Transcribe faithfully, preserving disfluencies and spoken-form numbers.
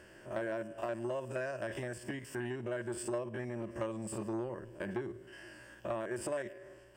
I, I, I love that. I can't speak for you, but I just love being in the presence of the Lord. I do. Uh, it's like